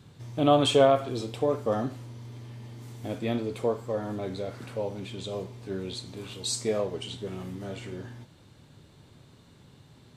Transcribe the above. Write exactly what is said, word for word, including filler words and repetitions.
And on the shaft is a torque arm. At the end of the torque arm, exactly twelve inches out, there is a digital scale which is going to measure